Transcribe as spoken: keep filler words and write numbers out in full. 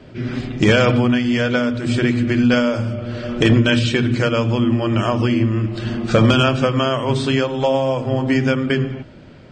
يا بني لا تشرك بالله إن الشرك لظلم عظيم فمن فما عصي الله بذنب